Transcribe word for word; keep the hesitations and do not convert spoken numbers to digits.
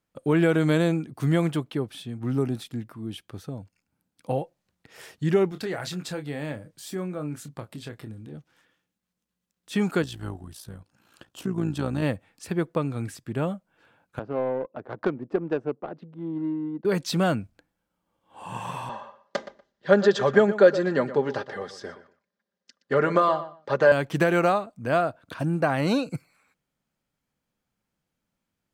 올여름에는 구명조끼 없이 물놀이 즐기고 싶어서 어 일월부터 야심차게 수영 강습 받기 시작했는데요. 지금까지 배우고 있어요. 출근 전에 새벽반 강습이라 가서 아, 가끔 늦잠 자서 빠지기도 했지만 현재 저병까지는 영법을 다 배웠어요. 여름아 바다야 기다려라 내가 간다잉.